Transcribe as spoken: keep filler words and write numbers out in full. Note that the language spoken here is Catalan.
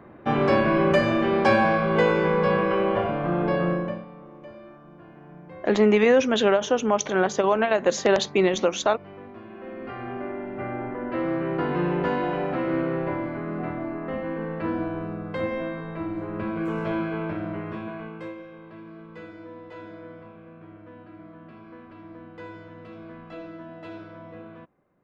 Els individus més grossos mostren la segona i la tercera espines dorsals.